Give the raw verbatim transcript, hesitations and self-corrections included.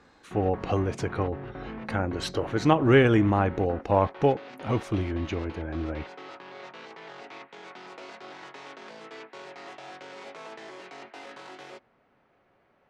for political kind of stuff. It's not really my ballpark, but hopefully you enjoyed it anyway.